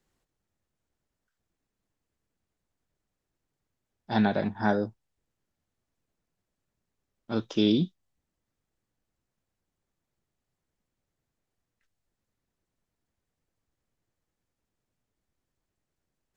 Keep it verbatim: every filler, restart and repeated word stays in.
Anaranjado. Ok.